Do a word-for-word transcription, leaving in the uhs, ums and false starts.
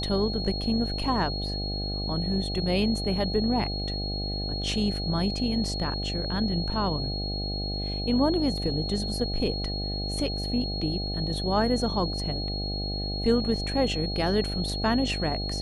told of the king of Cabs, on whose domains they had been wrecked, a chief mighty in stature and in power. In one of his villages was a pit, six feet deep and as wide as a hogshead, filled with treasure gathered from Spanish wrecks